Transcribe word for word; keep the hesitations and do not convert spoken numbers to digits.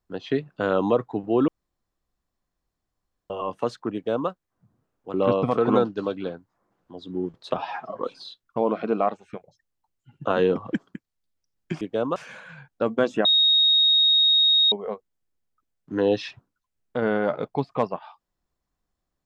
ماشي. آه ماركو بولو، آه فاسكو دي جاما، ولا كريستوفر كولومبوس. فرديناند ماجلان؟ مظبوط، صح يا ريس. هو الوحيد اللي عارفه فيهم اصلا. ايوه دي جاما. طب ماشي يا عم. ماشي. آه قوس قزح.